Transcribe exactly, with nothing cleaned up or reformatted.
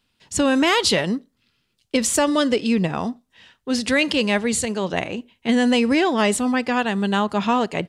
So imagine if someone that you know was drinking every single day, and then they realize, oh my God, I'm an alcoholic. I